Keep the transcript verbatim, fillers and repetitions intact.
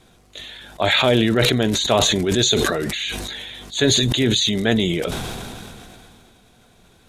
I highly recommend starting with this approach, since it gives you many of